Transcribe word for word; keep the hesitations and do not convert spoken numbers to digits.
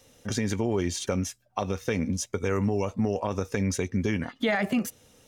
magazines have always done other things, but there are more more other things they can do now. Yeah, I think